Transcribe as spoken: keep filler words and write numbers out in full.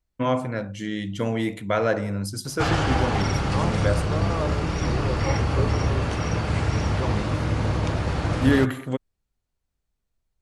off, né, de John Wick, bailarina. Não sei se você assistiu John Wick, no universo Nossa, John Wick. assisti, eu gosto, eu sou muito fã de John Wick. E aí, o que que